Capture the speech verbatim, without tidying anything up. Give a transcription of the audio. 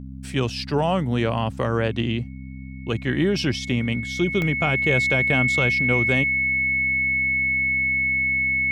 feel strongly off already, like your ears are steaming, sleep with me podcast dot com slash no thank